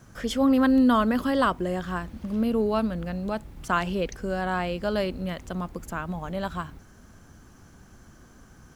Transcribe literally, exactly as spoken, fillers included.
คือช่วงนี้มันนอนไม่ค่อยหลับเลยอะค่ะไม่รู้ว่าเหมือนกันว่าสาเหตุคืออะไรก็เลยเนี่ยจะมาปรึกษาหมอเนี่ยแหละค่ะ